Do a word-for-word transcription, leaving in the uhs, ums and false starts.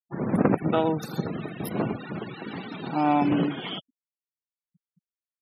those um,